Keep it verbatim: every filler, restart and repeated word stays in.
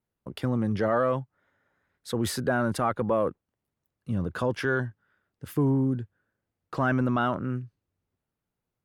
Kilimanjaro. So we sit down and talk about, you know, the culture, the food, climbing the mountain,